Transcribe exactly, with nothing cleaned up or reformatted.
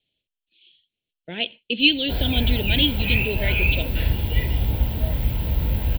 Right? If you lose someone due to money, you didn't do a very good job.